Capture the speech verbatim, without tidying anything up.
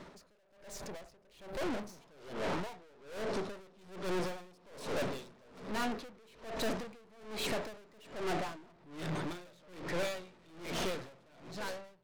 taka sytuacja troszeczkę mogły tylko w jakiś zorganizowany sposób. Nam kiedyś podczas drugiej wojny światowej też pomagano. Nie, mają swój kraj i nie siedzą.